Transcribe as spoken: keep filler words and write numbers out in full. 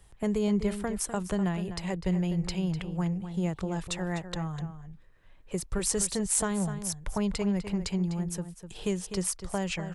and the indifference of the night had been maintained when he had left her at dawn. His persistent silence, pointing the continuance of his displeasure,